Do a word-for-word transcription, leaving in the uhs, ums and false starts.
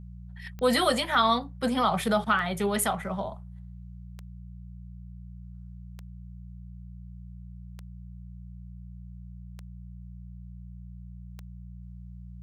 我觉得我经常不听老师的话，也就我小时候。